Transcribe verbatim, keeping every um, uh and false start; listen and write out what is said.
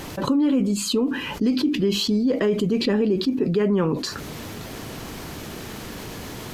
La première édition, l'équipe des filles a été déclarée l'équipe gagnante.